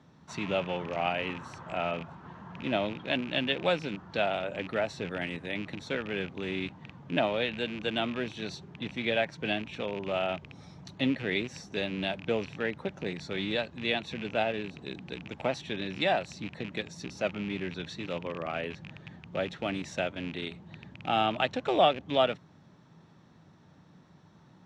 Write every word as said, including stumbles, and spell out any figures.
sea level rise of, you know, and, and it wasn't uh, aggressive or anything. Conservatively, no, it, the, the numbers just, if you get exponential uh, increase, then that builds very quickly. So yeah, the answer to that is, the, the question is yes, you could get seven meters of sea level rise by twenty seventy. Um, I took a lot, lot of